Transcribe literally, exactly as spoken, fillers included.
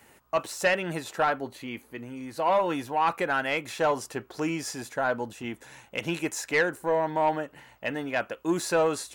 upsetting his tribal chief, and he's always walking on eggshells to please his tribal chief, and he gets scared for a moment, and then you got the Usos